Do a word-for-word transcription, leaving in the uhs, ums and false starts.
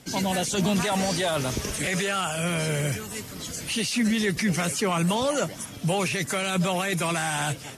Pendant la Seconde Guerre mondiale. Eh bien, euh, j'ai subi l'occupation allemande. Bon, j'ai collaboré dans la